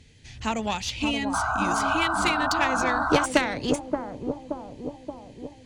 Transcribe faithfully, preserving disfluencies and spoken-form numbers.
How to wash hands, use hand sanitizer. Yes, sir. Yes, sir. Yes, sir.